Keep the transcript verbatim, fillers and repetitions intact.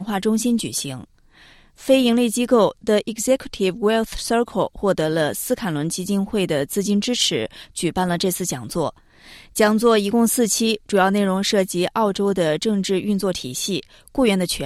化中心举行。非营利机构 The Executive Wealth Circle 获得了斯坎伦基金会的资金支持，举办了这次讲座。讲座一共四期，主要内容涉及澳洲的政治运作体系、雇员的权